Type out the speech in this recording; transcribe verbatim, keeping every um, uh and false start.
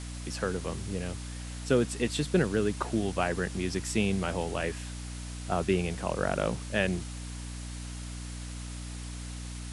he's heard of them, you know. So it's it's just been a really cool, vibrant music scene my whole life, uh, being in Colorado. And